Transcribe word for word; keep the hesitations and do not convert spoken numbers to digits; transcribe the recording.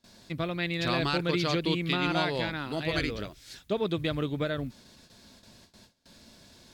in Palomeni nel ciao Marco, pomeriggio ciao di Maracanã. Buon pomeriggio. Allora, dopo dobbiamo recuperare un